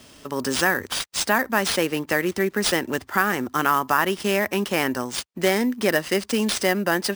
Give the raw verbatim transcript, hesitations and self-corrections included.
desserts. Start by saving thirty-three percent with Prime on all body care and candles. Then get a fifteen stem bunch of